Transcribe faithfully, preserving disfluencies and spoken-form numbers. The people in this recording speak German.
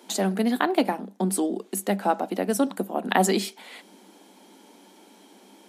Stellung bin ich rangegangen und so ist der Körper wieder gesund geworden. Also ich